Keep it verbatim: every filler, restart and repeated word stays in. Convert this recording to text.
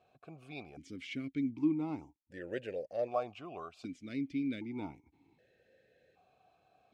convenience of shopping Blue Nile, the original online jeweler since nineteen ninety-nine.